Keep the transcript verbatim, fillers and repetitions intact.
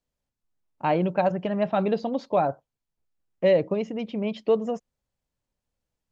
Aí, no caso aqui na minha família, somos quatro. É, coincidentemente, todas as